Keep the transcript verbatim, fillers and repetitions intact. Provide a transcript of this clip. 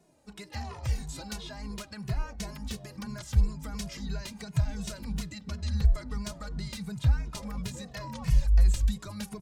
Look at that, sun a shine, but them dark and chip it. Man a swing from tree like a thousand with it, but the lip I bring up, but they even try come and visit that. S P come